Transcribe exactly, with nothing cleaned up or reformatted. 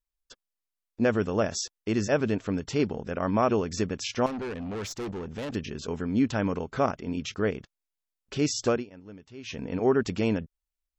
Nevertheless, it is evident from the table that our model exhibits stronger and more stable advantages over multimodal C O T in each grade. Case study and limitation. In order to gain a